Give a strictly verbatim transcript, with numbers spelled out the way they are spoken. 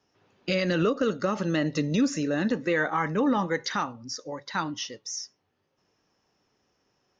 In local government in New Zealand, there are no longer towns or townships.